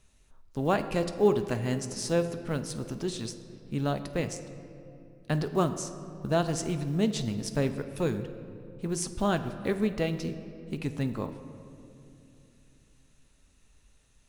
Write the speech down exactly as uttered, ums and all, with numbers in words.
The White Cat ordered the hands to serve the prince with the dishes he liked best, and at once, without his even mentioning his favourite food, he was supplied with every dainty he could think of.